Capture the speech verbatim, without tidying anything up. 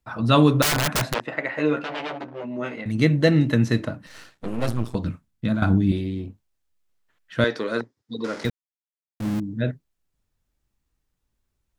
هزود بقى معاك عشان في حاجة حلوة كده جدا مه- يعني جدا انت نسيتها. بمناسبة الخضرة، يا لهوي، شوية ورقات خضرة كده بجد.